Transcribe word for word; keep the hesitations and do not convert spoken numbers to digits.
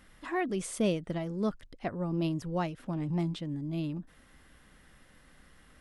I'd hardly say that I looked at Romaine's wife when I mentioned the name.